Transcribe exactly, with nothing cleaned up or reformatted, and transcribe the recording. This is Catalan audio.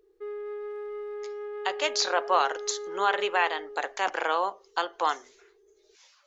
Aquests reports no arribaren per cap raó al pont.